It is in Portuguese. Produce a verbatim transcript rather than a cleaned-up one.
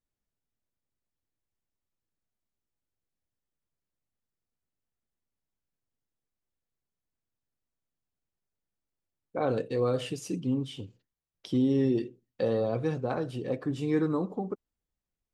Cara, eu acho o seguinte, que é, a verdade é que o dinheiro não compra.